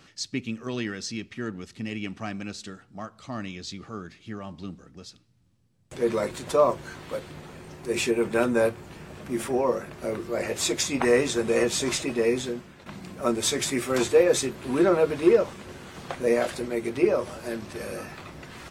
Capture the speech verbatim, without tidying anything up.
speaking earlier as he appeared with Canadian Prime Minister Mark Carney, as you heard here on Bloomberg. Listen. They'd like to talk, but they should have done that before. I, I had sixty days, and they had sixty days, and on the sixty-first day I said, we don't have a deal. They have to make a deal. And uh,